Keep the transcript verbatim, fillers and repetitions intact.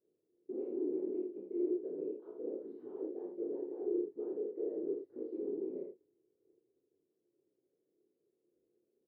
ਮੈਨੂੰ ਜਦ ਵੀ ਕਿਸੇ ਵੀ ਸਮੇਂ ਆਪਣੇ ਖੁਸ਼ਹਾਲ ਚਾਚੇ ਦਾ ਘਰ ਵਿੱਚ ਸਵਾਗਤ ਕਰਨ ਵਿੱਚ ਖੁਸ਼ੀ ਹੁੰਦੀ ਹੈ।